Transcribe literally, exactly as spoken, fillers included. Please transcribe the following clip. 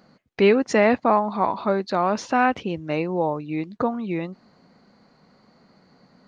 表姐放學去左沙田美和苑公園